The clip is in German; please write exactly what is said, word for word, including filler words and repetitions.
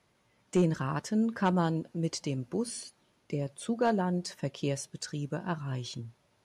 Den Raten kann man mit dem Bus der Zugerland Verkehrsbetriebe erreichen.